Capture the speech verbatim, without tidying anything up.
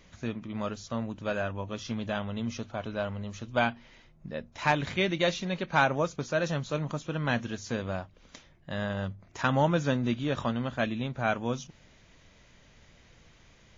بیمارستان بود و در واقع شیمی درمانی میشد، پرتو درمانی میشد و تلخی دیگه‌اش اینه که پرواز پسرش امسال میخواست بره مدرسه و تمام زندگی خانم خلیلی این پرواز